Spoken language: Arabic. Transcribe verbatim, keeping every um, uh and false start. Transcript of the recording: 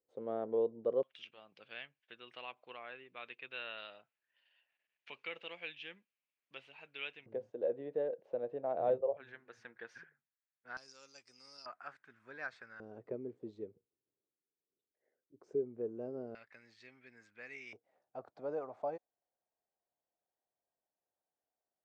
بس ما ما اتدربتش بقى، انت فاهم، فضلت العب كوره عادي. بعد كده فكرت اروح الجيم، بس لحد دلوقتي مكسل. اديلي تا- سنتين ع- عايز اروح الجيم بس مكسل. انا عايز اقول لك ان انا وقفت الفولي عشان اكمل في الجيم. اقسم بالله انا كان الجيم بالنسبه لي، انا كنت بادئ رفيع